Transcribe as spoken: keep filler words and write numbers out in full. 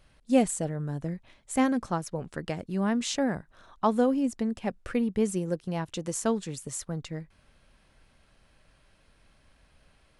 "Yes," said her mother. "Santa Claus won't forget you, I'm sure, although he's been kept pretty busy looking after the soldiers this winter."